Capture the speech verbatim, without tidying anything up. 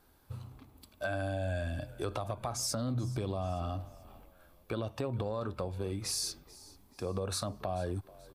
É, eu tava passando pela, pela Teodoro, talvez, Teodoro Sampaio,